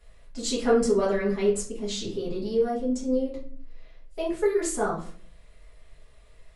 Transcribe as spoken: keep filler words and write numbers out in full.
Did she come to Wuthering Heights because she hated you? I continued. Think for yourself.